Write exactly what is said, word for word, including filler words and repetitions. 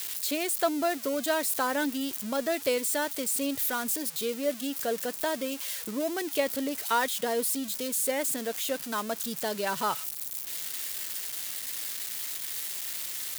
छे सितंबर दो ज्हार सतारां गी मदर टेरेसा ते सेंट फ्रांसिस जेवियर गी कलकत्ता दे रोमन कैथोलिक आर्चडीओसीज दे सैह् संरक्षक नामत कीता गेआ हा।